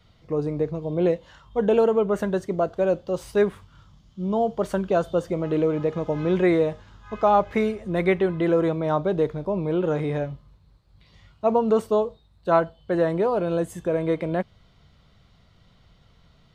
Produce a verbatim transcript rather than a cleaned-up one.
Closing देखने को मिले। और डिलीवरेबल परसेंटेज की बात करें तो सिर्फ नौ परसेंट के आसपास की हमें डिलीवरी देखने को मिल रही है और काफ़ी नेगेटिव डिलीवरी हमें यहाँ पे देखने को मिल रही है। अब हम दोस्तों चार्ट पे जाएंगे और एनालिसिस करेंगे कि नेक्स्ट